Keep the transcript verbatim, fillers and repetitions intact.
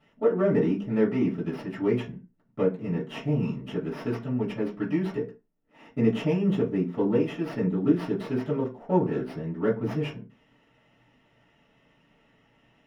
What remedy can there be for this situation, but in a change of the system which has produced it, in a change of the fallacious and delusive system of quotas and requisition?